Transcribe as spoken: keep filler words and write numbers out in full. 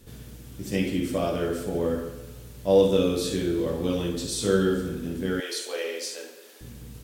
We thank you, Father, for all of those who are willing to serve in, in various ways and